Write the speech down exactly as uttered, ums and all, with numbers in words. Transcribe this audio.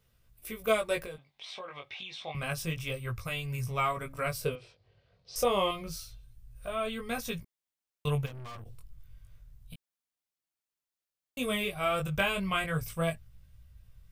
if you've got like a sort of a peaceful message, yet you're playing these loud, aggressive songs, uh, your message is a little bit muddled. Anyway, uh, the band Minor Threat